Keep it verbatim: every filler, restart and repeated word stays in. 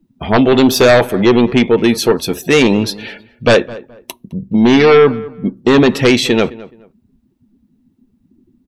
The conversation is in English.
humbled himself, forgiving people, these sorts of things. But mere imitation of